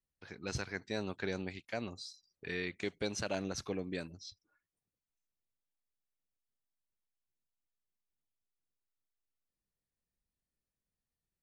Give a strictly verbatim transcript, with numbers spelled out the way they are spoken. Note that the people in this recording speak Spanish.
Las argentinas no querían mexicanos. Eh, ¿qué pensarán las colombianas?